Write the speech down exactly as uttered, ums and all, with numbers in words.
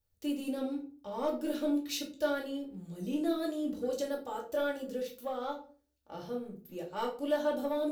प्रतिदिनम् आगृहं क्षिप्तानि मलिनानि भोजनपात्राणि दृष्ट्वा अहं व्याकुलः भवामि।